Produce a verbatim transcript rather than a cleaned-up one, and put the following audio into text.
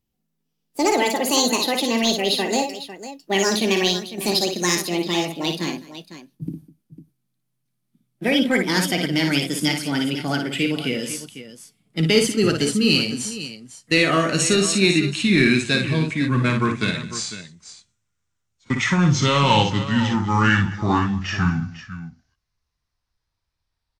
So in other words, what we're saying is that short-term memory is very short-lived, where long-term memory essentially could last your entire lifetime. A very important aspect of memory is this next one, and we call it retrieval cues. And basically what this means, they are associated cues that help you remember things. So it turns out that these are very important to